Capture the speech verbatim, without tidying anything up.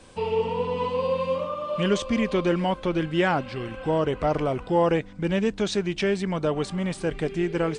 Nello spirito del motto del viaggio, il cuore parla al cuore, Benedetto sedicesimo da Westminster Cathedral